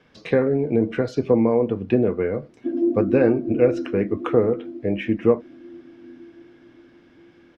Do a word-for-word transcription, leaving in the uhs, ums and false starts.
carrying an impressive amount of dinnerware, but then an earthquake occurred and she dropped.